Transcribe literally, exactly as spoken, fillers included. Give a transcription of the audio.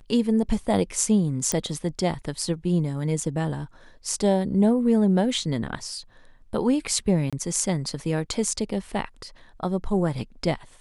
Even the pathetic scenes, such as the death of Zerbino and Isabella, stir no real emotion in us, but we experience a sense of the artistic effect of a poetic death.